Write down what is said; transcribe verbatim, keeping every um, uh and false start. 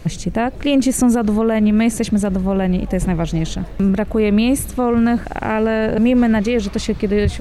Tak? Klienci są zadowoleni, my jesteśmy zadowoleni i to jest najważniejsze. Brakuje miejsc wolnych, ale miejmy nadzieję, że to się kiedyś